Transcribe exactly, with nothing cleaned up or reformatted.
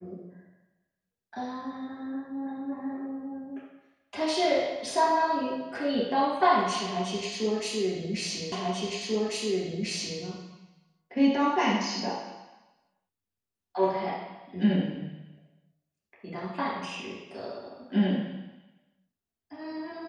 嗯，它是相当于可以当饭吃，还是说是零食，还是说是零食呢可以当饭吃的。？OK，嗯，嗯可以当饭吃的。嗯，嗯，